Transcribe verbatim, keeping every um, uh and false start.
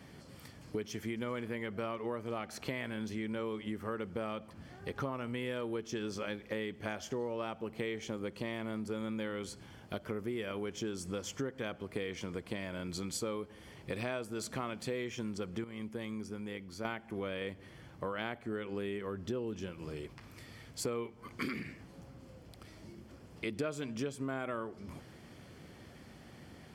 which, if you know anything about Orthodox canons, you know you've heard about economia, which is a, a pastoral application of the canons, and then there's akrivia, which is the strict application of the canons. And so it has this connotations of doing things in the exact way, or accurately, or diligently. So it doesn't just matter